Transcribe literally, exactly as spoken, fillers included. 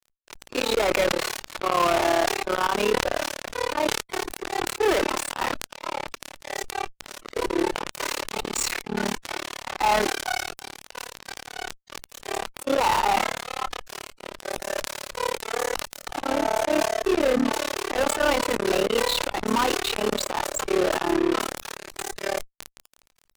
Usually I go for Rani, but I flew it last time. Um, yeah. Oh, so cute. I also went for Mage, but I might change that to, um,